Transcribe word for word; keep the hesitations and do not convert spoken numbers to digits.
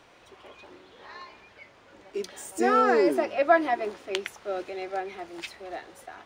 to catch on. It's still... No, it's like everyone having Facebook and everyone having Twitter and stuff.